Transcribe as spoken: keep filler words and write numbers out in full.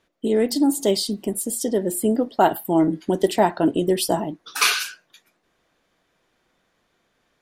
The original station consisted of a single platform with a track on either side.